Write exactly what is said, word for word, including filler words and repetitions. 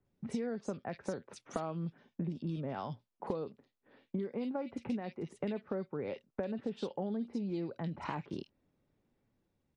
Here are some excerpts from the email. Quote, "Your invite to connect is inappropriate, beneficial only to you and tacky."